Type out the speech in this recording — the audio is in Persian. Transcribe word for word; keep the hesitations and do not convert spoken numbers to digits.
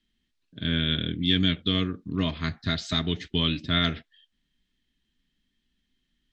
یه مقدار راحت تر، سبک بالتر